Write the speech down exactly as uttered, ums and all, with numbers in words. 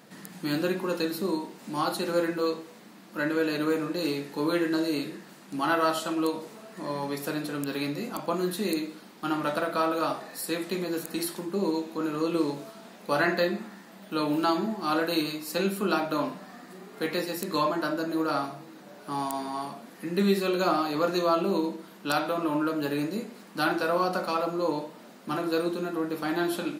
మీ అందరికీ కూడా తెలుసు, మార్చి ఇరవై రెండు రెండు వేల ఇరవై నుండి కోవిడ్ అనేది మన రాష్ట్రంలో విస్తరించడం జరిగింది. అప్పటి నుంచి మనం రకరకాలుగా సేఫ్టీ మెజర్స్ తీసుకుంటూ కొన్ని రోజులు క్వారంటైన్ లో ఉన్నాము. ఆల్రెడీ సెల్ఫ్ లాక్డౌన్ పెట్టేసేసి గవర్నమెంట్ అందరినీ కూడా ఇండివిజువల్ గా ఎవరిది వాళ్ళు లాక్డౌన్ లో ఉండడం జరిగింది. దాని తర్వాత కాలంలో మనకు జరుగుతున్నటువంటి ఫైనాన్షియల్